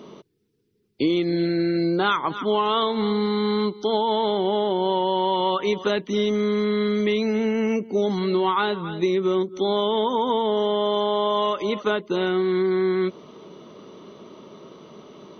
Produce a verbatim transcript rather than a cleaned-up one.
إن نعف عن طائفة منكم نعذب طائفة